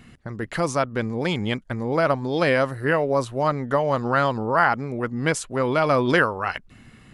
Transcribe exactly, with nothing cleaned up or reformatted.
And because I'd been lenient and let 'em live, here was one going round riding with Miss Willella Learight.